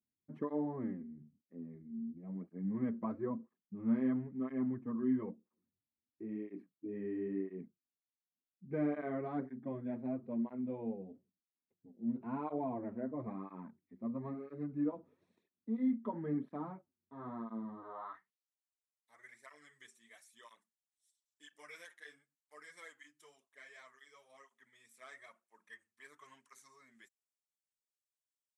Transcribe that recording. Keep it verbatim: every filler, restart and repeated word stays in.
Yo en, en, digamos, en un espacio donde no haya, no haya mucho ruido. Este, de verdad, que cuando ya estás tomando un agua o refrescos, a, a- que estás tomando en ese sentido, y comenzar a, a realizar una investigación. Y por eso, es que, por eso evito que haya ruido o algo que me distraiga, porque empiezo con un proceso de investigación.